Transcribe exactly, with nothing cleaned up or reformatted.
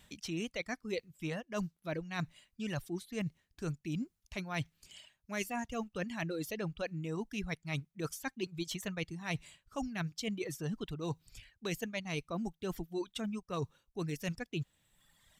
vị trí tại các huyện phía Đông và Đông Nam như là Phú Xuyên, Thường Tín, Thanh Oai. Ngoài ra, theo ông Tuấn, Hà Nội sẽ đồng thuận nếu quy hoạch ngành được xác định vị trí sân bay thứ hai không nằm trên địa giới của thủ đô, bởi sân bay này có mục tiêu phục vụ cho nhu cầu của người dân các tỉnh.